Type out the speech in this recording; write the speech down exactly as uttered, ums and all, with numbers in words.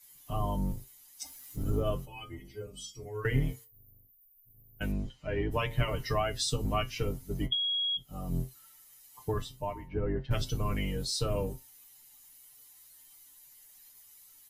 um, the Bobby Joe story, and I like how it drives so much of the beginning. Um, of course, Bobby Joe, your testimony is so